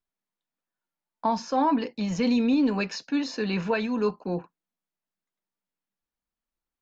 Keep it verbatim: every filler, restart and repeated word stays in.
Ensemble, ils éliminent ou expulsent les voyous locaux.